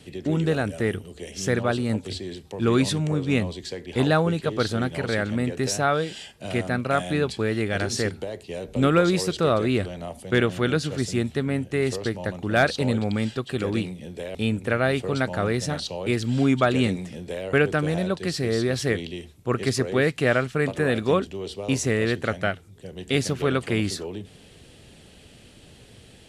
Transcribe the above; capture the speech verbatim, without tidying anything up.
Un delantero, ser valiente. Lo hizo muy bien. Es la única persona que realmente sabe qué tan rápido puede llegar a ser. No lo he visto todavía, pero fue lo suficientemente espectacular en el momento que lo vi. Entrar ahí con la cabeza es muy valiente, pero también es lo que se debe hacer, porque se puede quedar al frente del gol y se debe tratar. Eso fue lo que hizo.